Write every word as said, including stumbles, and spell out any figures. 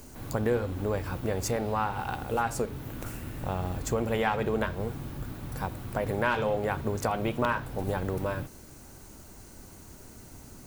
กว่าเดิมด้วยครับอย่างเช่นว่าล่าสุดชวนภรรยาไปดูหนังครับไปถึงหน้าโรงอยากดูจอห์นวิกมากผมอยากดูมาก